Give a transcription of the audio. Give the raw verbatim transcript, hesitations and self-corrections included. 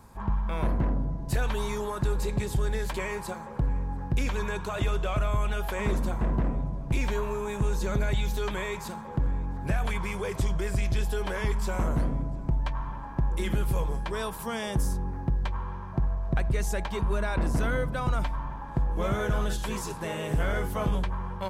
Uh, tell me you want them tickets when it's game time. Even to call your daughter on the FaceTime. Even when we was young, I used to make time. Now we be way too busy just to make time. Even for my real friends. I guess I get what I deserve, don't I? Word on the streets if they ain't heard from them. Uh,